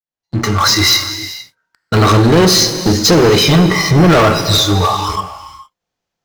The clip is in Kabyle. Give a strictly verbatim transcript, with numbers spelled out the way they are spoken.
n tbexsisin. Lɣella-s d taberkant tmul ɣef tzewwa.